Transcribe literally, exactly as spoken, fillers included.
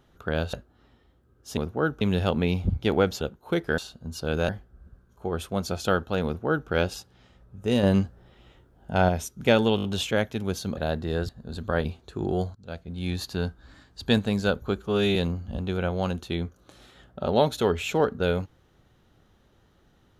press sync with WordPress to help me get website up quicker. And so that, of course, once I started playing with WordPress, then I got a little distracted with some ideas. It was a bright tool that I could use to spin things up quickly and, and do what I wanted to. Uh, long story short, though,